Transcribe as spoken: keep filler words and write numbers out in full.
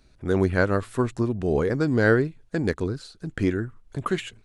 And then we had our first little boy, and then Mary and Nicholas and Peter and Christian.